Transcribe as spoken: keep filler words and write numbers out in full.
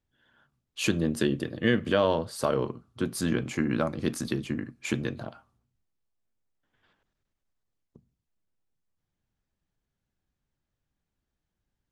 训练这一点的，因为比较少有就资源去让你可以直接去训练它。